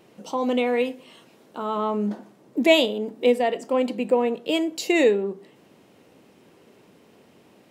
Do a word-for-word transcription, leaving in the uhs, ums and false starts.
pulmonary um, vein is that it's going to be going into